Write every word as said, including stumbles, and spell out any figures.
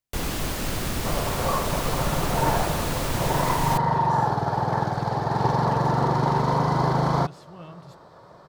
Swim, just